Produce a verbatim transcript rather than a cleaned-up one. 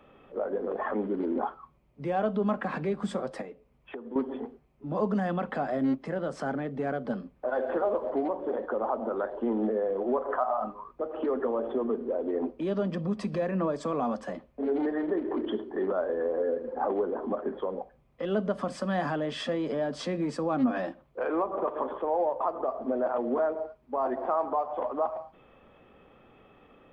laakiin alxamdulillah diyaaraddu marka xagee ku socotay Djibouti ma ognahay marka in tirada saarneed diyaaradan tirada kuma sii karo hadda laakiin warka aan dadkii oo dhawaa soo badbaadeen iyadoo Djibouti gaarin way soo laabatay meelay ku jirtay baa hawada markii soo cilada farsamo ee haleeshay ee aad sheegayso waa noocee cilada farsamo hadda mala awaal baaritaan baa socda